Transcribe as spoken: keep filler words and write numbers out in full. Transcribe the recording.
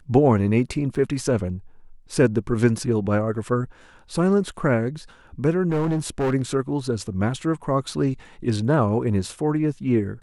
born in eighteen fifty-seven, said the provincial biographer. Silence Craggs, better known in sporting circles as the Master of Croxley, is now in his fortieth year.